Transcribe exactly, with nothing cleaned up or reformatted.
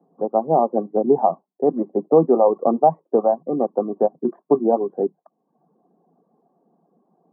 väga hea asendada liha. Tervislik toidulaud on vähktõve ennetamise üks põhialuseid.